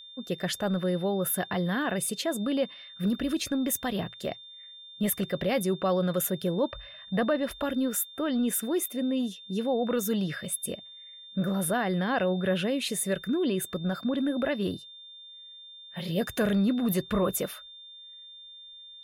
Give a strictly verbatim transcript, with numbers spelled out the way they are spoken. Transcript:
Руки, каштановые волосы Аль-Наара сейчас были в непривычном беспорядке. Несколько прядей упало на высокий лоб, добавив парню столь несвойственной его образу лихости. Глаза Аль-Наара угрожающе сверкнули из-под нахмуренных бровей. «Ректор не будет против».